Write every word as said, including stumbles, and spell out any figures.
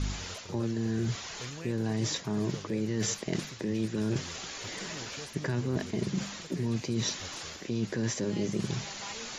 Honor, realize far greater than believer, recover and motives vehicle servicing.